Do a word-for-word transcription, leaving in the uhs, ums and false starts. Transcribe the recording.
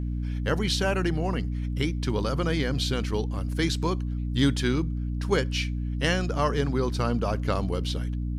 Every Saturday morning, eight to eleven a.m. Central on Facebook, YouTube, Twitch, and our in wheel time dot com website.